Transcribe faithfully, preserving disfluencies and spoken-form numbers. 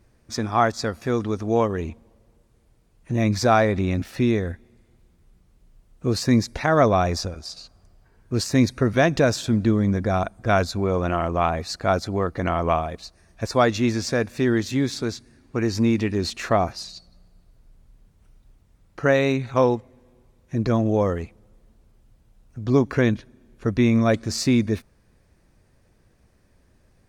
and hearts are filled with worry and anxiety and fear. Those things paralyze us. Those things prevent us from doing the God, God's will in our lives, God's work in our lives. That's why Jesus said, fear is useless. What is needed is trust. Pray, hope, and don't worry. The blueprint for being like the seed that